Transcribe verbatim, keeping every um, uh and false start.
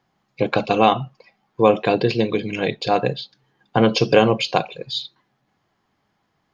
El català, igual que altres llengües minoritzades, ha anat superant obstacles.